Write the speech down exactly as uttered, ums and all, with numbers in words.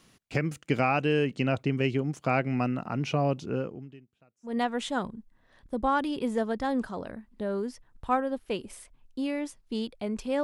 kämpft gerade, je nachdem, welche Umfragen man anschaut, äh, um den Platz. Whenever shown, the body is of a dun color, nose, part of the face, ears, feet, and tail